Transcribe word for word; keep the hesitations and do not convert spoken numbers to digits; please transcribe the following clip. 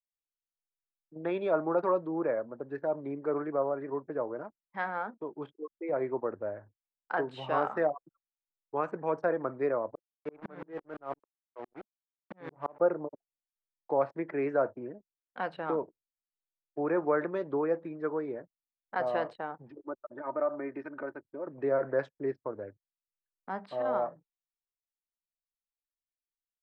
नहीं नहीं, अल्मोड़ा थोड़ा दूर है, मतलब जैसे आप नीम करोली बाबा वाली रोड पे जाओगे ना, हाँ, हाँ। तो उस रोड पे ही आगे को पड़ता है। तो अच्छा। वहाँ से आप वहाँ से बहुत सारे मंदिर है वहाँ पर। एक हुँ। मंदिर मैं नाम बताऊँगी, हुँ। वहाँ पर म कॉस्मिक रेज़ आती हैं, अच्छा। तो पूरे वर्ल्ड में दो या तीन जगह ही है अच्छा, अ, अच्छा। जो मतलब जहाँ पर आप मेडिटेशन कर सकते हो और they are best place for that. अच्छा। अ